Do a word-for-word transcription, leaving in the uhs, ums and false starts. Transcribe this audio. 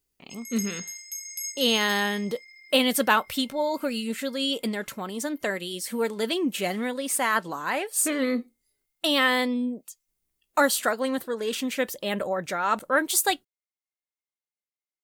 Mm-hmm. And and it's about people who are usually in their twenties and thirties who are living generally sad lives mm-hmm. and are struggling with relationships and or jobs, or just like